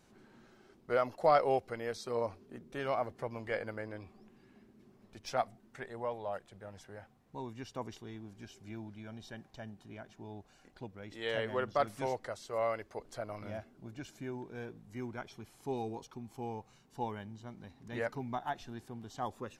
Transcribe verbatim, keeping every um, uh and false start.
But I'm quite open here, so they don't have a problem getting them in, and they trap pretty well, like, to be honest with you. Well, we've just obviously we've just viewed. You only sent ten to the actual club race. Yeah, it was a bad so forecast, so I only put ten on. Yeah, we've just view, uh, viewed actually four. What's come four four ends, haven't they? They've yep. come back actually from the southwest